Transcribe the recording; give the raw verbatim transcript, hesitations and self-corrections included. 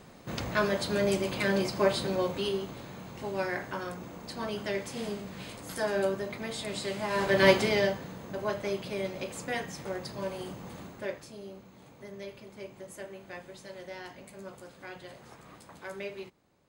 how much money the county's portion will be for um, twenty thirteen. So the commissioners should have an idea of what they can expense for twenty thirteen. Then they can take the seventy-five percent of that and come up with projects, or maybe